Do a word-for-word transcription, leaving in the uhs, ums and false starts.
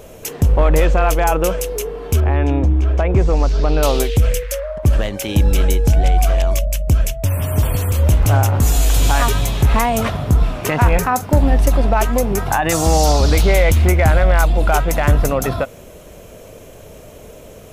और ढेर सारा प्यार दो and thank you so much. बने रहोगे। twenty minutes later. हाय, कैसे हैं? आपको मेरे से कुछ बात बोलनी थी। अरे वो देखिए एक्चुअली क्या है ना, मैं आपको काफी टाइम से नोटिस कर